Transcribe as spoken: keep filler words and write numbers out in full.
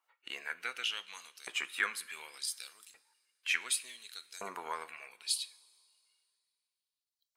И иногда даже обманутая чутьем сбивалась с дороги, чего с нею никогда не бывало в молодости.